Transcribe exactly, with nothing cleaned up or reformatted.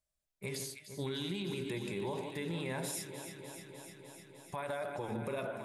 es un límite que vos tenías para comprar